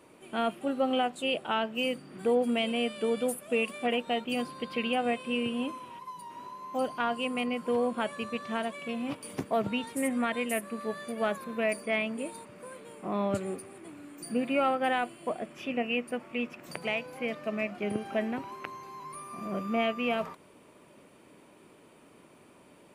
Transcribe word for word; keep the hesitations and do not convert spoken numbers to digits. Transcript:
अ, फूल बंगला के आगे दो मैंने दो दो पेड़ खड़े कर दिए, उस पे चिड़िया बैठी हुई हैं और आगे मैंने दो हाथी बिठा रखे हैं और बीच में हमारे लड्डू गोपू वासु बैठ जाएंगे। और वीडियो अगर आपको अच्छी लगे तो प्लीज़ लाइक शेयर कमेंट ज़रूर करना। और मैं अभी आप